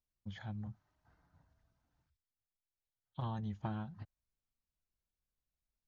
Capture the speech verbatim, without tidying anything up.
你穿吗？啊，你发。